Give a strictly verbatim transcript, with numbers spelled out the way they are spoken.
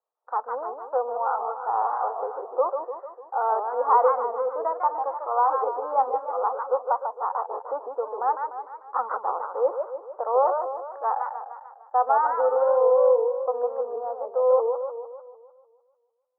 Kami semua anggota OSIS itu uh, di hari Minggu itu datang ke sekolah. Jadi yang di sekolah itu pas saat itu cuma anggota OSIS, terus gak, sama guru pembimbingnya gitu.